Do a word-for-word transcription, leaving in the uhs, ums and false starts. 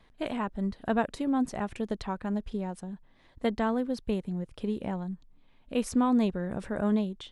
It happened, about two months after the talk on the piazza, that Dolly was bathing with Kitty Allen, a small neighbor of her own age.